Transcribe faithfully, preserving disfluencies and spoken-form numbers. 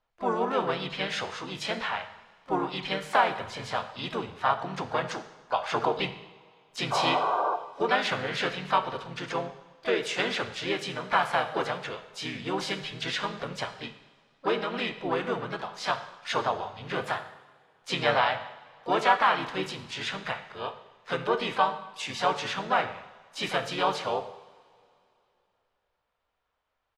不如论文一篇手术一千台，不如一篇赛等现象一度引发公众关注，饱受诟病。近期，湖南省人社厅发布的通知中，对全省职业技能大赛获奖者给予优先评职称等奖励，为能力不为论文的导向，受到网民热赞。近年来，国家大力推进职称改革，很多地方取消职称外语、计算机要求。